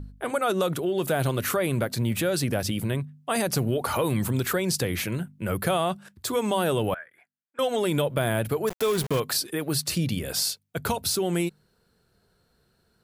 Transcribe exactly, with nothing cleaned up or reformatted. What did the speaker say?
And when I lugged all of that on the train back to New Jersey that evening, I had to walk home from the train station, no car, to a mile away. Normally not bad, but with those books, it was tedious. A cop saw me